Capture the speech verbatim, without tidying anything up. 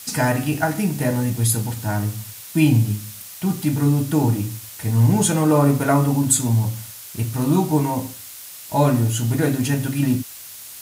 scarichi all'interno di questo portale. Quindi tutti i produttori che non usano l'olio per l'autoconsumo e producono olio superiore ai duecento chili